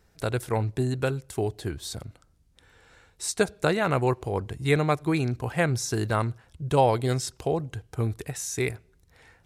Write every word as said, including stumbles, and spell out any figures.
från Bibel tvåtusen. Stötta gärna vår podd genom att gå in på hemsidan dagenspodd punkt se.